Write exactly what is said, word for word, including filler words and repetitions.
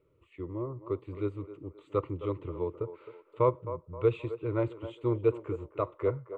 филма, който излезе от, от устата на Джон Траволта. Това беше една изключително детска затапка,